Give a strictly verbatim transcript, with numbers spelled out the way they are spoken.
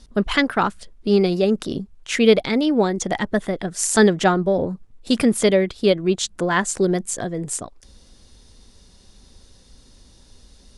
When Pencroft, being a Yankee, treated anyone to the epithet of son of John Bull, he considered he had reached the last limits of insult.